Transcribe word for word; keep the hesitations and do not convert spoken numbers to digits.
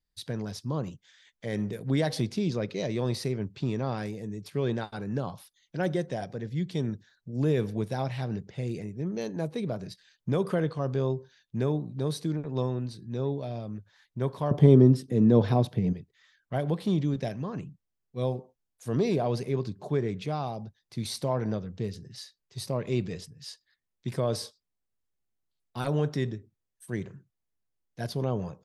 spend less money. And we actually tease like, yeah, you only save in P and I and it's really not enough. And I get that. But if you can live without having to pay anything, man, now think about this, no credit card bill, no, no student loans, no, um, no car payments and no house payment, right? What can you do with that money? Well, for me, I was able to quit a job to start another business, to start a business, because I wanted freedom. That's what I want.